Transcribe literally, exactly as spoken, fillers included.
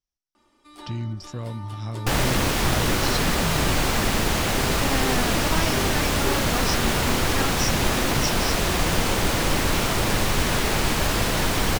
Team from Hawaii.